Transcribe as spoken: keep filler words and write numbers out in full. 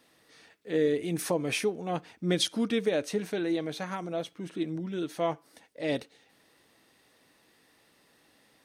øh, informationer, men skulle det være tilfældet, jamen så har man også pludselig en mulighed for, at